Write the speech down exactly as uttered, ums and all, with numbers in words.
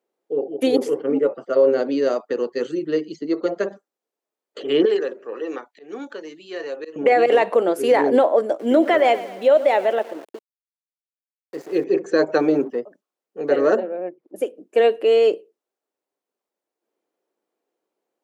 O o Sí. o su familia pasaba una vida, pero terrible, y se dio cuenta que él era el problema, que nunca debía de haber De haberla morido conocida. en No, o no, nunca exactamente. debió de haberla conocido. Es e exactamente, Pero ¿verdad? pero, sí, creo que